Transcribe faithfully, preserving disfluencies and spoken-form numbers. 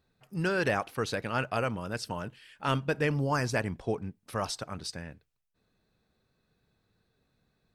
Nerd out for a second. I, I don't mind. That's fine. Um, but then why is that important for us to understand?